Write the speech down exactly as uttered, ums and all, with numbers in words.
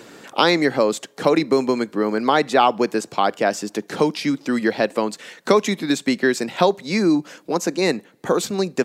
I am your host, Cody Boom Boom McBroom, and my job with this podcast is to coach you through your headphones, coach you through the speakers, and help you, once again, personally